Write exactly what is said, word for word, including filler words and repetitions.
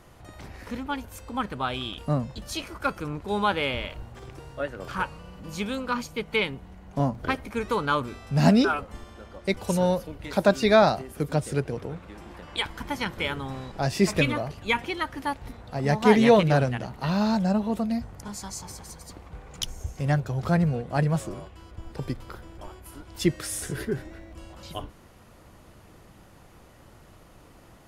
車に突っ込まれた場合、うん、いち区画向こうまでは自分が走ってて、うん、帰ってくると治る。何？え、この形が復活するってこと？いや、形じゃなくて、あのー、あ、システムが焼けなくなって、あ、焼けるようになるんだ。ああ、なるほどね。そうそうそうそうそう。え、なんか他にもあります？トピック。チップス。あ、